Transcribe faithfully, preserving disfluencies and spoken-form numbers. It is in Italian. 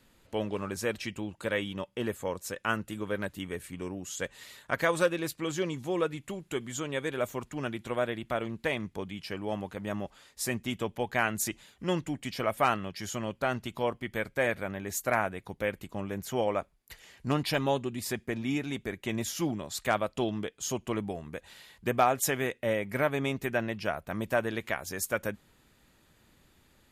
pongono l'esercito ucraino e le forze antigovernative filorusse. A causa delle esplosioni vola di tutto e bisogna avere la fortuna di trovare riparo in tempo, dice l'uomo che abbiamo sentito poc'anzi. Non tutti ce la fanno, ci sono tanti corpi per terra nelle strade coperti con lenzuola. Non c'è modo di seppellirli perché nessuno scava tombe sotto le bombe. Debaltseve è gravemente danneggiata, metà delle case è stata